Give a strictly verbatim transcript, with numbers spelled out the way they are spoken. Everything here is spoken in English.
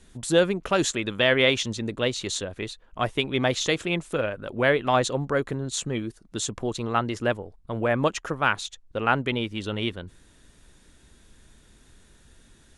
Observing closely the variations in the glacier surface, I think we may safely infer that where it lies unbroken and smooth, the supporting land is level, and where much crevassed, the land beneath is uneven.